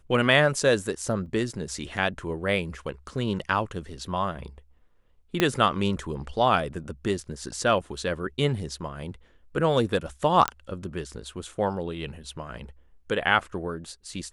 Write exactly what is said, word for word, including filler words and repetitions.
When a man says that some business he had to arrange went clean out of his mind, he does not mean to imply that the business itself was ever in his mind, but only that a thought of the business was formerly in his mind, but afterwards ceased